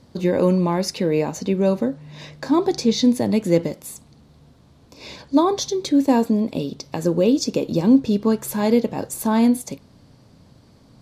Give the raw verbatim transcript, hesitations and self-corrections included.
your own Mars Curiosity rover, competitions and exhibits. Launched in two thousand eight as a way to get young people excited about science, technology,